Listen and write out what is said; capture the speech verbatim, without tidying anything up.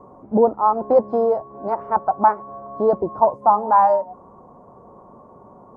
buôn on tiết chia nè hạt tập ba chia bị khổ xong đây